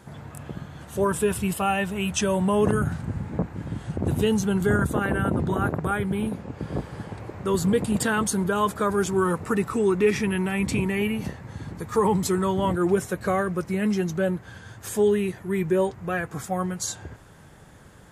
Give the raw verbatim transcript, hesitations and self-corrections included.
four fifty-five H O motor. The V I N's been verified on the block by me. Those Mickey Thompson valve covers were a pretty cool addition in nineteen eighty. The chromes are no longer with the car, but the engine's been fully rebuilt by a Performance.